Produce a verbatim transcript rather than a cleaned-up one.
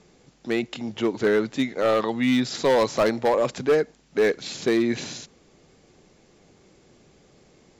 making jokes and everything, uh, we saw a signboard after that that says